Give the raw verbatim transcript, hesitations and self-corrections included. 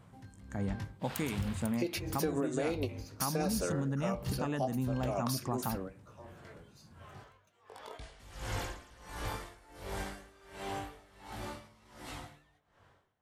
Kayak oke okay, misalnya kamu bisa kamu sebenarnya kita lihat dari nilai kamu kelas satu.